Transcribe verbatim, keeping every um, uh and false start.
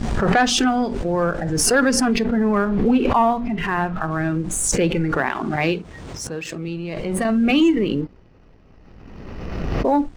professional or as a service entrepreneur, we all can have our own stake in the ground, right? Social media is amazing. Well,